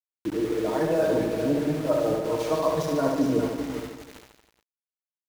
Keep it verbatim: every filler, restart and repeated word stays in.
العاده اللي ممكن انت ترشحها بحيث انها تبني